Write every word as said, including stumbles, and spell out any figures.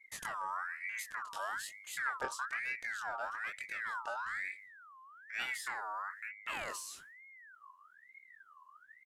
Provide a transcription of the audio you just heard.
Está percebendo a intencionalidade que tem meu pai? Isso. Isso.